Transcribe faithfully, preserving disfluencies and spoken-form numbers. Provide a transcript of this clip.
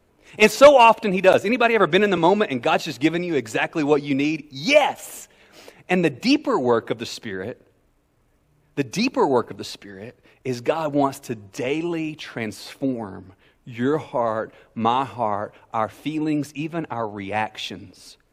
And so often he does. Anybody ever been in the moment and God's just given you exactly what you need? Yes. And the deeper work of the Spirit, the deeper work of the Spirit is God wants to daily transform your heart, my heart, our feelings, even our reactions